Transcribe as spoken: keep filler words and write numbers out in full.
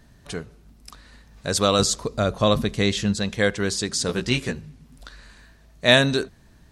as well as uh, qualifications and characteristics of a deacon. And